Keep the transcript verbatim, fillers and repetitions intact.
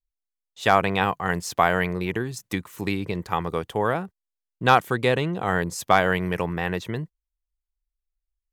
Shouting out our inspiring leaders, Duke Fleeg and Tamago Tora, not forgetting our inspiring middle management,